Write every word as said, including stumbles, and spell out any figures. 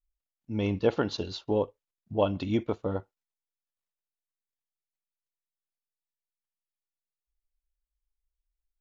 main differences. What one do you prefer?